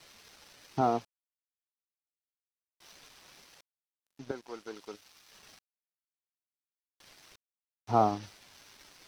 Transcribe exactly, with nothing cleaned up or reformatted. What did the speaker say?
हाँ, बिल्कुल, बिल्कुल। हाँ,